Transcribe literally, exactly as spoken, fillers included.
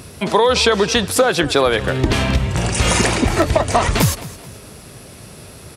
Проще обучить пса, чем человека.